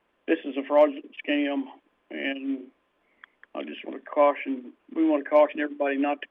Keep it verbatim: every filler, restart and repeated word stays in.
this is a fraudulent scam, and I just want to caution, we want to caution everybody not to